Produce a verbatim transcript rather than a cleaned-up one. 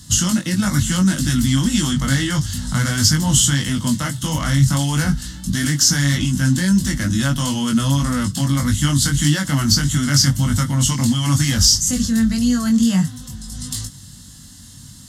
en la región del Biobío, y para ello agradecemos el contacto a esta hora del ex intendente, candidato a gobernador por la región, Sergio Yacaman. Sergio, gracias por estar con nosotros. Muy buenos días. Sergio, bienvenido, buen día.